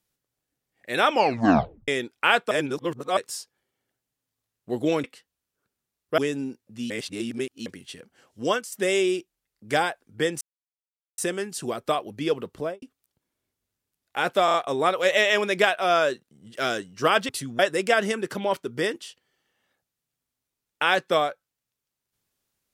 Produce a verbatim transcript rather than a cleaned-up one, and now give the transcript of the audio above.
And I'm on, and I thought and the lights were going to win the championship. Once they got Ben Simmons, who I thought would be able to play, I thought a lot of, and, and when they got uh, uh, Dragic to, they got him to come off the bench. I thought